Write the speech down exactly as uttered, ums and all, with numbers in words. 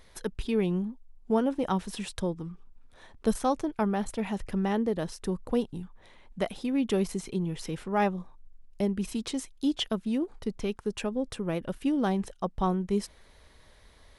Appearing, one of the officers told them, "The Sultan our master hath commanded us to acquaint you that he rejoices in your safe arrival, and beseeches each of you to take the trouble to write a few lines upon this